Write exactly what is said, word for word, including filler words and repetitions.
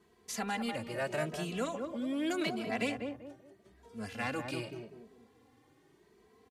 De esa manera queda tranquilo, no me negaré. No es raro que